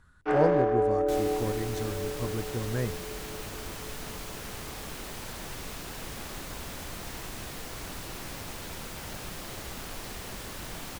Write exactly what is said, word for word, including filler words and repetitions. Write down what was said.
All LibriVox recordings are in the public domain.